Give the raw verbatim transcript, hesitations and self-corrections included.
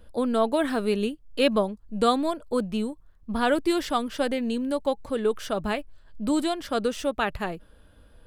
ও নগর হাভেলি এবং দমন ও দিউ ভারতীয় সংসদের নিম্নকক্ষ লোকসভায় দুজন সদস্য পাঠায়।